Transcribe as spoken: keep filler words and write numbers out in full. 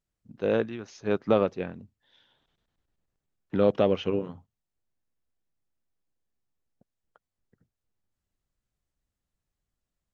متهيألي بس هي اتلغت يعني. اللي هو بتاع برشلونة.